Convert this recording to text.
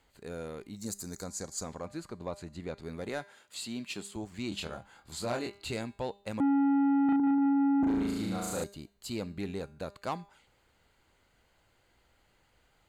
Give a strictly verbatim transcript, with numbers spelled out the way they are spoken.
Единственный концерт в Сан-Франциско двадцать девятого января в семь часов вечера в зале Temple эм эл. На сайте тембилет точка ком